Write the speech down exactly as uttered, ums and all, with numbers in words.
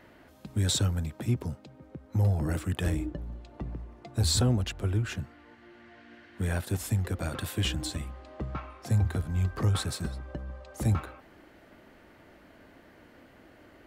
We are so many people, more every day. There's so much pollution. We have to think about efficiency, think of new processes, think